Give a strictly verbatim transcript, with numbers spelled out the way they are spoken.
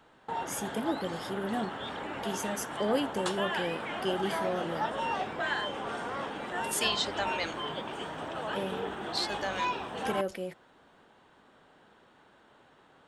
Si tengo que elegir uno, quizás hoy te digo que, que elijo Oreo. Sí, yo también. Eh, Yo también. Creo que